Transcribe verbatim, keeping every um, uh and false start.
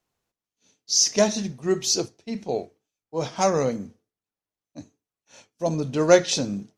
Scattered groups of people were hurrying from the direction